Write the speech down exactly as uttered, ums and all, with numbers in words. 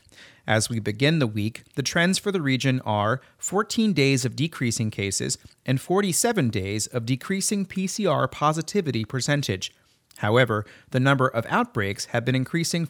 As we begin the week, the trends for the region are fourteen days of decreasing cases and forty-seven days of decreasing P C R positivity percentage. However, the number of outbreaks have been increasing